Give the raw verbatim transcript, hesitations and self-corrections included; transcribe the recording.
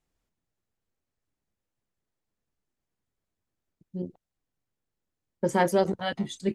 Das heißt, du hast einen relativ strikt